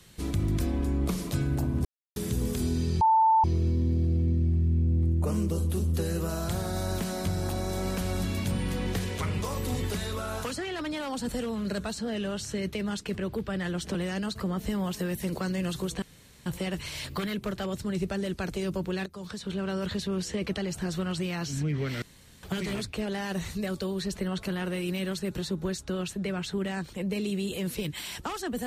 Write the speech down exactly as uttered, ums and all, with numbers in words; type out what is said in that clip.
Cuando tú te vas, cuando tú te vas. Pues hoy en la mañana vamos a hacer un repaso de los eh, temas que preocupan a los toledanos, como hacemos de vez en cuando y nos gusta hacer con el portavoz municipal del Partido Popular, con Jesús Labrador. Jesús, eh, ¿qué tal estás? Buenos días. Muy buenas. Bueno, tenemos que hablar de autobuses, tenemos que hablar de dineros, de presupuestos, de basura, del I B I, en fin. Vamos a empezar.